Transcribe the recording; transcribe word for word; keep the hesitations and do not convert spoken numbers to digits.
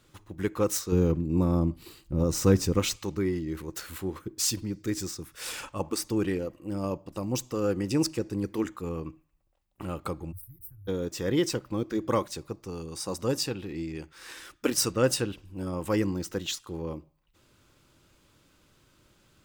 публикация на сайте Russia Today вот, семи тезисов об истории, потому что Мединский – это не только как бы теоретик, но это и практик, это создатель и председатель военно-исторического